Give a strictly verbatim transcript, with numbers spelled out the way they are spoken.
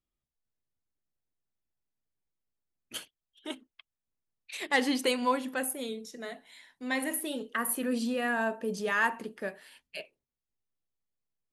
A gente tem um monte de paciente, né? Mas assim, a cirurgia pediátrica.